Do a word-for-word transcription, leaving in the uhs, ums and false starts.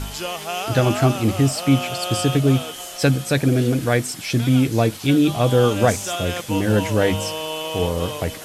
Donald Trump, in his speech specifically, said that Second Amendment rights should be like any other rights, like marriage rights or like